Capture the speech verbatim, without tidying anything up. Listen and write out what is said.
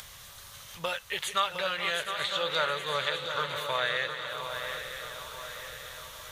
But it's not done yet. I still gotta go ahead and permify it.